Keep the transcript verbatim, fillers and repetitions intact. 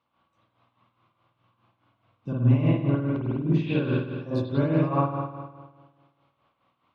The man wearing the blue shirt has dreadlocks